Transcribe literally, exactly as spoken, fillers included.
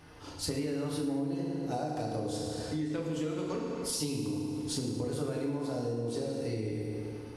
Sería de doce móviles a catorce. ¿Y están funcionando con? cinco. cinco. Por eso venimos a denunciar eh,